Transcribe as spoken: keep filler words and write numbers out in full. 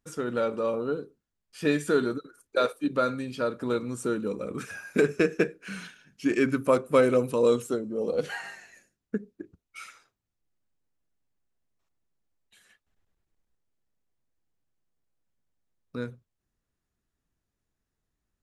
söylerdi abi. Şey söylüyordu. Siyasi Bendi'nin şarkılarını söylüyorlardı. Şey, Edip Akbayram falan söylüyorlar. Ne?